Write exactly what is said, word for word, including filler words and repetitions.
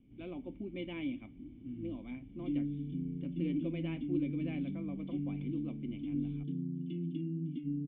แล้วเราก็พูดไม่ได้ครับนึกออกไหมนอกจากจะเตือนก็ไม่ได้พูดอะไรก็ไม่ได้แล้วก็เราก็ต้องปล่อยให้ลูกเราเป็นอย่างนั้นแหละครับ